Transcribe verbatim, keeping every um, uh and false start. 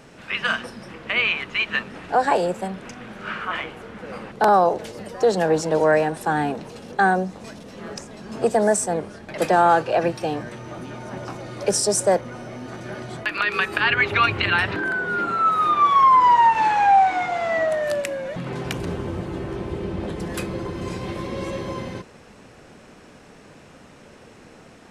Lisa, hey, it's Ethan. Oh, hi, Ethan. Hi. Oh, there's no reason to worry. I'm fine. Um, Ethan, listen, the dog, everything. It's just that... My, my, my battery's going dead. I have to...